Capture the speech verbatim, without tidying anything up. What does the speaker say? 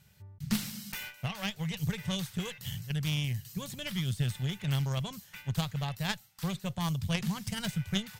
All right, we're getting pretty close to it. Going to be doing some interviews this week, a number of them. We'll talk about that. First up on the plate, Montana Supreme